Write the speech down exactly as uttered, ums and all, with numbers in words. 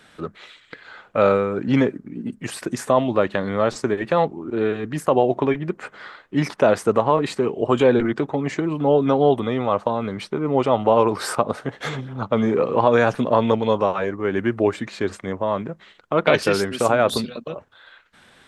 Ee, Yine İst- İstanbul'dayken, üniversitedeyken e, bir sabah okula gidip ilk derste daha işte o hocayla birlikte konuşuyoruz. Ne, ol- ne oldu, neyin var falan demiş. Dedim hocam varoluş sağlığı. Hani hayatın anlamına dair böyle bir boşluk içerisindeyim falan diye. Kaç Arkadaşlar demişler yaşındasın bu hayatın sırada?